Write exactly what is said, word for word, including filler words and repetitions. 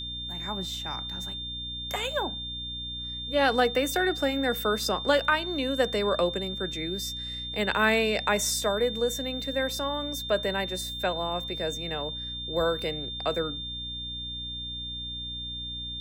like, I was shocked. I was like, damn. Yeah, like, they started playing their first song. Like, I knew that they were opening for Juice, and I I started listening to their songs, but then I just fell off because, you know, work and other